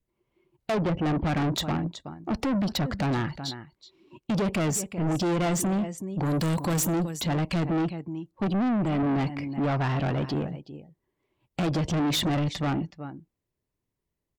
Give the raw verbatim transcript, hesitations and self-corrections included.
Egyetlen parancs van, a többi csak tanács. Igyekezz úgy érezni, gondolkozni, cselekedni, hogy mindennek javára legyél. Egyetlen ismeret van.